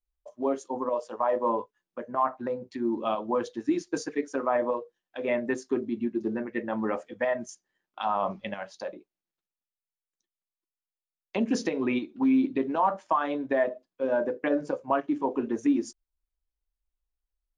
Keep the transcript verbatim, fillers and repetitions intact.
worse overall survival, but not linked to uh, worse disease-specific survival. Again, this could be due to the limited number of events um, in our study. Interestingly, we did not find that uh, the presence of multifocal disease